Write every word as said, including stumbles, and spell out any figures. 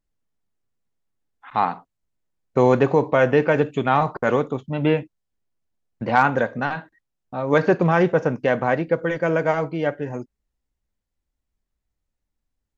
हाँ, तो देखो पर्दे का जब चुनाव करो तो उसमें भी ध्यान रखना। अ, वैसे तुम्हारी पसंद क्या है, भारी कपड़े का लगाओगी या फिर हल्का?